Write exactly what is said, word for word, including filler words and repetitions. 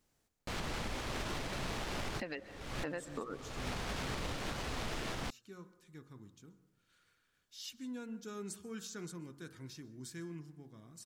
Evet, evet doğru. 티격 태격하고 있죠. 십이 년 전 서울시장 선거 때 당시 오세훈 후보가